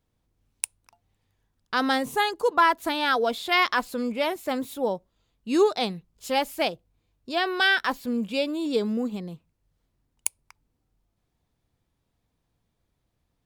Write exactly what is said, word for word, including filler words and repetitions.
Amansan Kubatan a wɔhwɛ asomdwoe nsɛm so wɔ U N kyerɛ sɛ yɛmma asomdwoe nyi yɛn mu hene.